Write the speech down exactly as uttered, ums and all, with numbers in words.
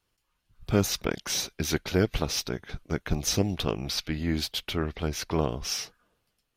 Perspex is a clear plastic that can sometimes be used to replace glass.